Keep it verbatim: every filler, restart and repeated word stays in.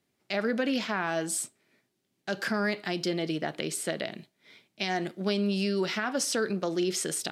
everybody has a current identity that they sit in. And when you have a certain belief system,